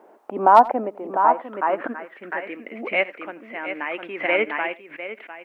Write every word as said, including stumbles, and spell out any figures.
Die Marke mit den Marke Streifen ist hinter dem U S-Konzern Nike weltweit